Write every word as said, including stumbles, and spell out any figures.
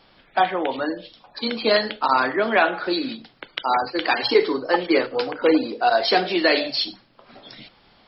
但是我们今天啊，仍然可以啊，是感谢主的恩典，我们可以呃相聚在一起。